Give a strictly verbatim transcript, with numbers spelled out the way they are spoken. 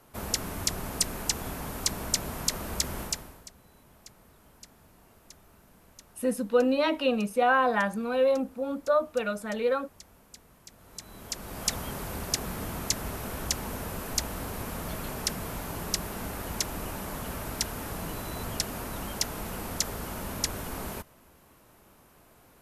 Se suponía que iniciaba a las nueve en punto, pero salieron.